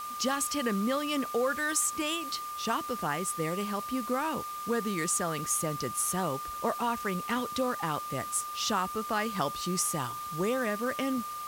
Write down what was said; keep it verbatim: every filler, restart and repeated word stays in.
Just hit a million orders stage? Shopify's there to help you grow. Whether you're selling scented soap or offering outdoor outfits, Shopify helps you sell wherever and